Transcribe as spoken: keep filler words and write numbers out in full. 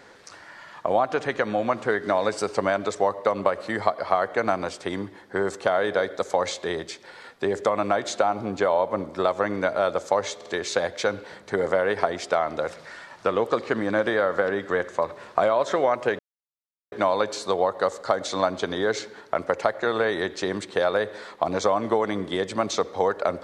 I want to take a moment to acknowledge the tremendous work done by Hugh Harkin and his team who have carried out the first stage. They have done an outstanding job in delivering the, uh, the first section to a very high standard. The local community are very grateful. I also want to acknowledge the work of council engineers, and particularly James Kelly, on his ongoing engagement, support and